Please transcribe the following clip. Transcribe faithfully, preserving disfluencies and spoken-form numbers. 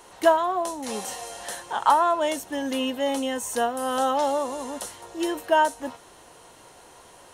gold. I always believe in your soul. You've got the